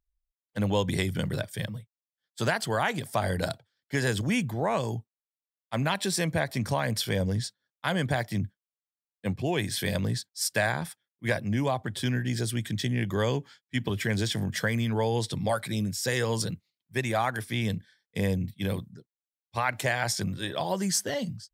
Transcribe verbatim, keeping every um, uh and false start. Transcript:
and a well-behaved member of that family. So that's where I get fired up, because as we grow, I'm not just impacting clients' families, I'm impacting employees' families, staff. We got new opportunities as we continue to grow, people to transition from training roles to marketing and sales and videography and, and, you know, podcasts and all these things.